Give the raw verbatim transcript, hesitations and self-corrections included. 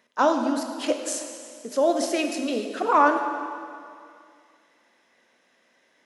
I'll use kits. It's all the same to me. Come on.